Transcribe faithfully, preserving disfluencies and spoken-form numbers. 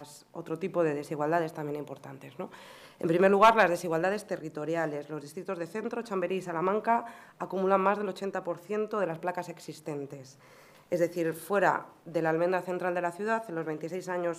Otro tipo de desigualdades también importantes, ¿no? En primer lugar, las desigualdades territoriales. Los distritos de Centro, Chamberí y Salamanca acumulan más del ochenta por ciento de las placas existentes. Es decir, fuera de la almendra central de la ciudad, en los veintiséis años